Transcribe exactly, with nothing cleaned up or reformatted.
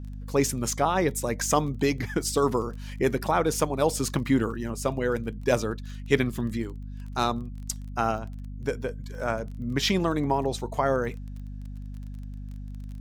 place in the sky. It's like some big server. The cloud is someone else's computer, you know, somewhere in the desert, hidden from view. Um, uh, the the uh, machine learning models require a